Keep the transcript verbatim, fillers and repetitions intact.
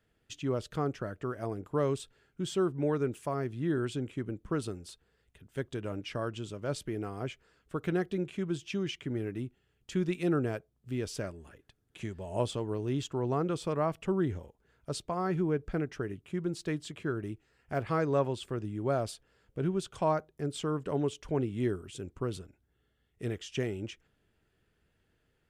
U S contractor Alan Gross, who served more than five years in Cuban prisons, convicted on charges of espionage for connecting Cuba's Jewish community to the Internet via satellite. Cuba also released Rolando Saraf Torrijos, a spy who had penetrated Cuban state security at high levels for the U S, but who was caught and served almost twenty years in prison. In exchange,